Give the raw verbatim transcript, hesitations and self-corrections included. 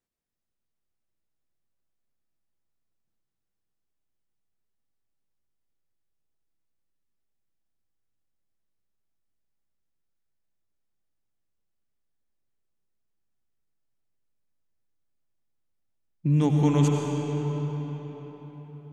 No conozco.